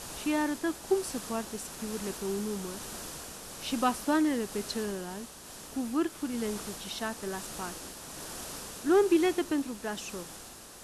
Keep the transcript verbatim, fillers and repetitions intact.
și îi arătă cum să poarte schiurile pe un umăr și bastoanele pe celălalt, cu vârfurile încrucișate la spate. Luăm bilete pentru Brașov.